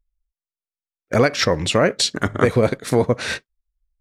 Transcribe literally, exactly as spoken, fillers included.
electrons, right? Uh-huh. They work for